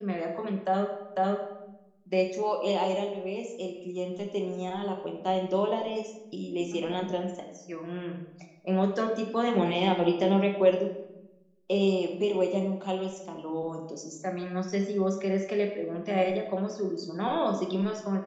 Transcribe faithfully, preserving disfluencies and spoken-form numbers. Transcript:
me había comentado. De hecho, eh, era al revés, el cliente tenía la cuenta en dólares y le hicieron la transacción en otro tipo de moneda, ahorita no recuerdo, eh, pero ella nunca lo escaló, entonces también no sé si vos querés que le pregunte a ella cómo solucionó o seguimos con el